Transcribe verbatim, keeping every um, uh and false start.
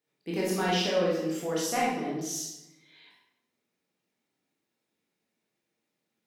because my show is in four segments,